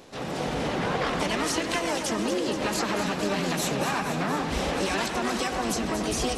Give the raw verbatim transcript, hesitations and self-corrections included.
Tenemos cerca de ocho mil plazas alojativas en la ciudad, ¿no? Y ahora estamos ya con cincuenta y siete